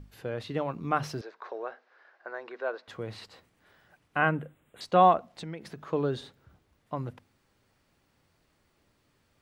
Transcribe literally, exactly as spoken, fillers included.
first. You don't want masses of colour, and then give that a twist. And start to mix the colours on the